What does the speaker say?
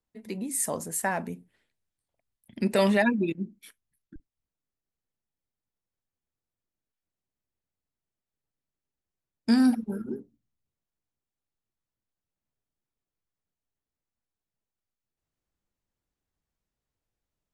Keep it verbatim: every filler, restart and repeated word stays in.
preguiçosa, sabe? Então já viu. Uhum.